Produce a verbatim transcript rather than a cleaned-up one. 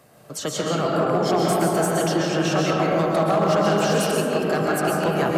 Do trzeciego roku Urząd Statystyczny w Rzeszowie odnotował, że we wszystkich podkarpackich powiatach